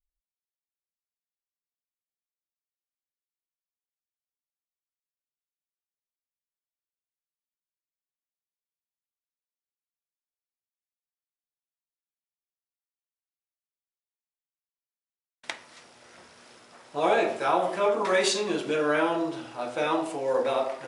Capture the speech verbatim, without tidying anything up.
All right, valve cover racing has been around, I found, for about